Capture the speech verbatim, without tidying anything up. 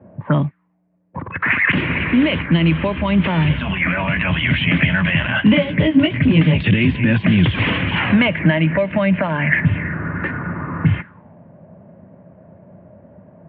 So. Mix ninety-four point five. W L R W, Champaign-Urbana. This is Mix Music. Today's best music. Mix ninety-four point five.